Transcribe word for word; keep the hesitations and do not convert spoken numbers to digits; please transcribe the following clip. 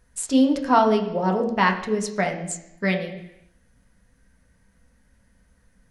Esteemed colleague waddled back to his friends, grinning.